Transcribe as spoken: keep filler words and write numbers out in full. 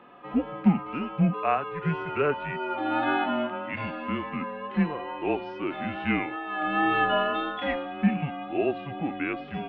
cultuando a diversidade, ilustrando pela nossa região e pelo nosso comércio